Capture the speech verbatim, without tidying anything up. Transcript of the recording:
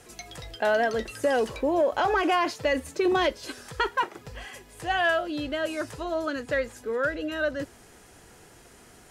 Oh, that looks so cool. Oh my gosh, that's too much. So, you know you're full and it starts squirting out of this.